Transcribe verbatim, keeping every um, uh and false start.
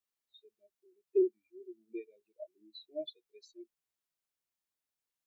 C'est donc le thème du jour et vous voulez réagir à l'émission, c'est très simple.